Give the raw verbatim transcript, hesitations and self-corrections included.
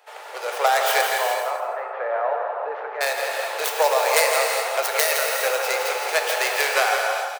with the flagship on H A L. This again, this product here has again an ability to potentially do that.